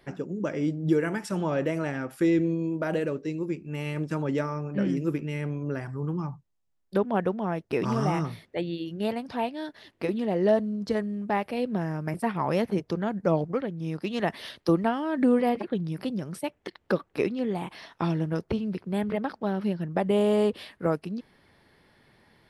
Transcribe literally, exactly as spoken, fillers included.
chuẩn bị vừa ra mắt xong rồi đang là phim ba D đầu tiên của Việt Nam, xong rồi do đạo diễn Ừ. của Việt Nam làm luôn đúng không? Đúng rồi, đúng rồi, kiểu như là À, tại vì nghe loáng thoáng á, kiểu như là lên trên ba cái mà mạng xã hội á thì tụi nó đồn rất là nhiều, kiểu như là tụi nó đưa ra rất là nhiều cái nhận xét tích cực, kiểu như là ờ lần đầu tiên Việt Nam ra mắt uh, phim hoạt hình ba D, rồi kiểu như